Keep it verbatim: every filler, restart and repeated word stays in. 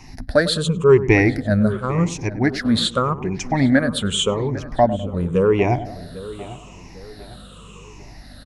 The place isn't very big, and the house at which we stopped in twenty minutes or so is probably there yet.